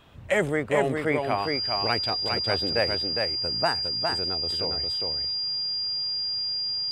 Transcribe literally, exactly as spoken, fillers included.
Every Grand Every Prix, Grand car, Prix car, right up to right the present, up to the present day. But that, but that is another story. Is another story.